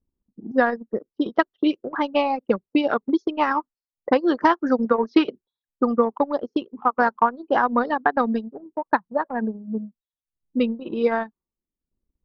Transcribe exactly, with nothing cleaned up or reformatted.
Giờ, kiểu, chị chắc chị cũng hay nghe, kiểu, Fear of Missing Out. Thấy người khác dùng đồ xịn, dùng đồ công nghệ xịn hoặc là có những cái áo mới là bắt đầu mình cũng có cảm giác là mình mình mình bị, ờ